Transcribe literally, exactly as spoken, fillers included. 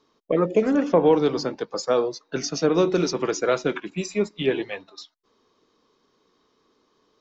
Para obtener el favor de los antepasados, el sacerdote les ofrecerá sacrificios y alimentos.